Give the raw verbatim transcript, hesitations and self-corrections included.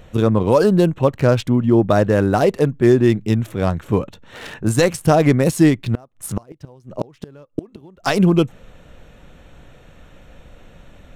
unserem rollenden Podcast-Studio bei der Light and Building in Frankfurt. Sechs Tage Messe, knapp zweitausend Aussteller und rund hundert